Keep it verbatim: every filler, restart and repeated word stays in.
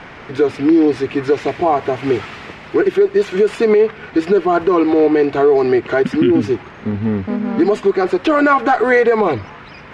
It's just music, it's just a part of me. If you, if you see me, it's never a dull moment around me, because it's music. Mm-hmm. Mm-hmm. You must look and say, turn off that radio, man.